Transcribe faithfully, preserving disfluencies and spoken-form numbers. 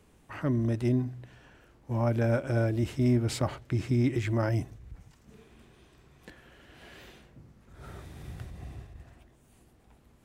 Muhammedin ve ala alihi ve sahbihi ecmaîn.